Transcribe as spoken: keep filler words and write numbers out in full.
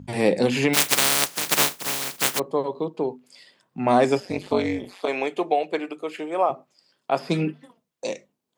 É, antes de me atual que eu tô. Mas, assim, foi, foi muito bom o período que eu estive lá. Assim, é,